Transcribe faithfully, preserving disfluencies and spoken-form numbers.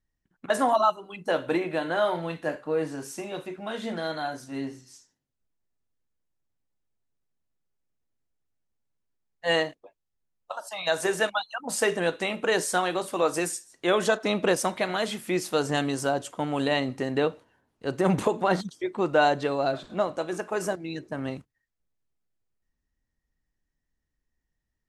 Mas não rolava muita briga, não, muita coisa assim. Eu fico imaginando às vezes. É, assim, às vezes é mais, eu não sei também, eu tenho impressão, igual você falou, às vezes eu já tenho impressão que é mais difícil fazer amizade com mulher, entendeu? Eu tenho um pouco mais de dificuldade, eu acho. Não, talvez é coisa minha também.